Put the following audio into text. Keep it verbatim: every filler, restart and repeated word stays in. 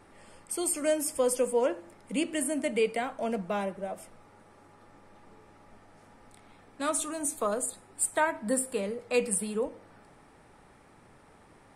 So students, first of all, represent the data on a bar graph. Now students, first start the scale at zero.